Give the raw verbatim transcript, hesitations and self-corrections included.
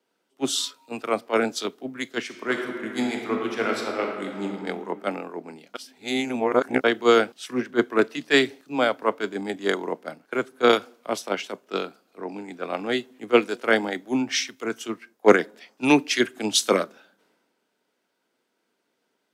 pus în transparență publică și proiectul privind introducerea salariului minim european în România. Ei numără să aibă slujbe plătite cât mai aproape de media europeană. Cred că asta așteaptă românii de la noi, nivel de trai mai bun și prețuri corecte. Nu circ în stradă.